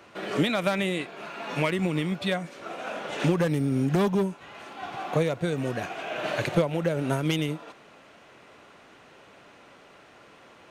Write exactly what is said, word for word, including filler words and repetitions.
Mimi nadhani mwalimu ni mpya, muda ni mdogo, kwa hiyo apewe muda. Akipewa muda naamini